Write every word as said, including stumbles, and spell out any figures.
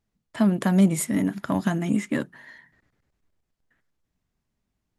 多分ダメですよね。なんかわかんないですけど。